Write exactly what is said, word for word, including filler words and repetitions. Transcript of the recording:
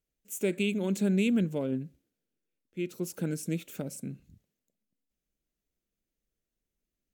nichts dagegen unternehmen wollen. Petrus kann es nicht fassen.